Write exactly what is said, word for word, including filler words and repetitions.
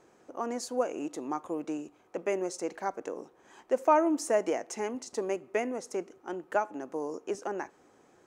on its way to Makurdi, the Benue State capital. The forum said the attempt to make Benue State ungovernable is unacceptable.